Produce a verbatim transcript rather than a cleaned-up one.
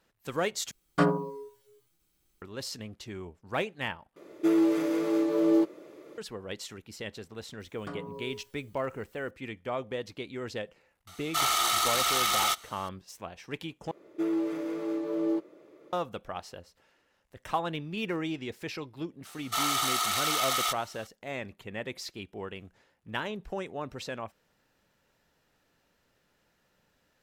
The right story we're listening to right now. Here's where Right to Ricky Sanchez, the listeners, go and get engaged. Big Barker Therapeutic Dog Beds. Get yours at bigbarker.com slash Ricky. Of the process. The Colony Meadery, the official gluten-free booze made from honey of the process, and Kinetic Skateboarding. nine point one percent off.